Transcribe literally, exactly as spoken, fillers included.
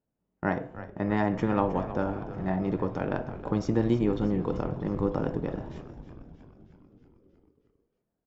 right? And then I drink a lot of water, and then I need to go toilet. Coincidentally, he also need to go toilet. Then we go toilet together.